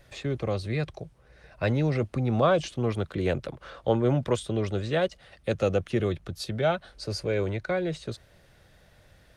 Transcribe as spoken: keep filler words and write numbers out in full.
всю эту разведку. Они уже понимают, что нужно клиентам. Он, ему просто нужно взять, это адаптировать под себя, со своей уникальностью.